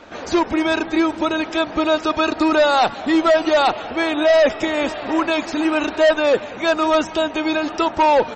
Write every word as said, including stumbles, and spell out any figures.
Su primer triunfo en el Campeonato Apertura. Y vaya, Velázquez, un ex Libertad, ganó bastante bien el topo.